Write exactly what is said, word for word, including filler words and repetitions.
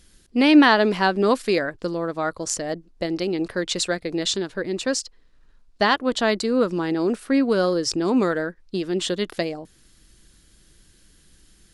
"Nay, madam, have no fear," the Lord of Arkle said, bending in courteous recognition of her interest. "That which I do of mine own free will is no murder, even should it fail."